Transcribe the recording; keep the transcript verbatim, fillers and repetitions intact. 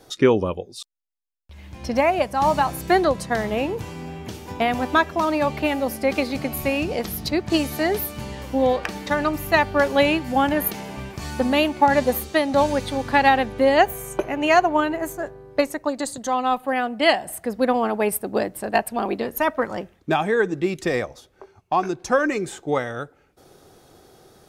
skill levels. Today it's all about spindle turning, and with my colonial candlestick, as you can see, it's two pieces. We'll turn them separately. One is the main part of the spindle, which we'll cut out of this, and the other one is basically just a drawn off round disc, because we don't want to waste the wood, so that's why we do it separately. Now here are the details. On the turning square,